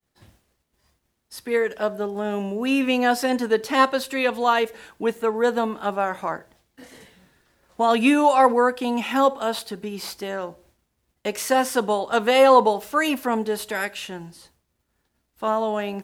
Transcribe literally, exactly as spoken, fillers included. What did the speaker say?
Spirit of the loom, weaving us into the tapestry of life with the rhythm of our heart. While you are working, help us to be still, accessible, available, free from distractions, following